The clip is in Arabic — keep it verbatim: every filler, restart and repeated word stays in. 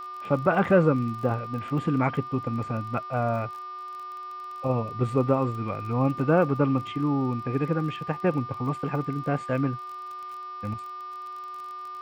فاتبقى كذا من ده من الفلوس اللي معاك التوتال مثلا اتبقى. اه بالظبط، ده قصدي بقى اللي هو انت ده بدل ما تشيله انت كده كده مش هتحتاجه، انت خلصت الحاجات اللي انت عايز تعملها يعني.